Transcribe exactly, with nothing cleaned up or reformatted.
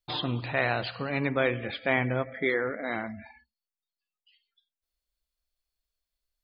awesome task for anybody to stand up here and